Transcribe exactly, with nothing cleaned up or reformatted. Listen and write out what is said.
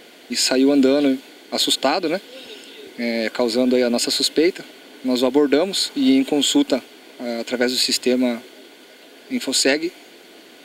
e saiu andando assustado, né? É, causando aí a nossa suspeita. Nós o abordamos e em consulta através do sistema InfoSeg,